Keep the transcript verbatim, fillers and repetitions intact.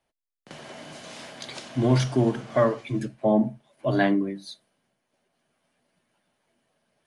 Morse code are in the form of a language.